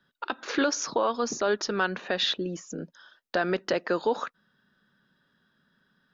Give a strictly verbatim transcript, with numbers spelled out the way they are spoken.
Abflussrohre sollte man verschließen, damit der Geruch